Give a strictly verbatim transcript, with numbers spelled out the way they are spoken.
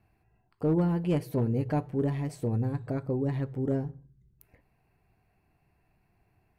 कौआ आ गया सोने का पूरा है, सोना का कौआ है पूरा।